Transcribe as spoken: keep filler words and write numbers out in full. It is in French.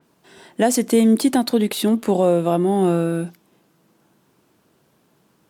Là, c'était une petite introduction pour euh, vraiment euh,